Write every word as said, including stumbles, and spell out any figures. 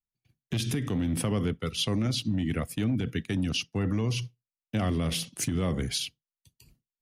Este comenzaba de personas migración de pequeños pueblos a las ciudades.